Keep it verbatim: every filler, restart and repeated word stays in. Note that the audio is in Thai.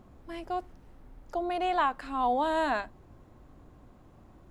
ไม่ก็ก็ไม่ได้รักเขาอะ